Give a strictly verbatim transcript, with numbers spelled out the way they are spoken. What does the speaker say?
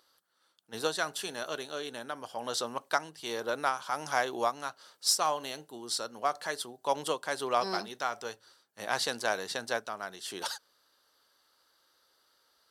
你说像去年二零二一年那么红的什么钢铁人啊、航海王啊、少年股神，我要开除工作、开除老板一大堆。哎、嗯，啊，现在呢？现在到哪里去了？